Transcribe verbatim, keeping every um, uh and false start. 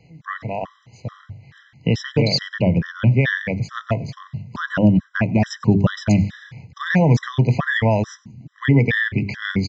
It's over there. Yeah, the fuck. That's a cool place. Tell us what the fuck was. We were there because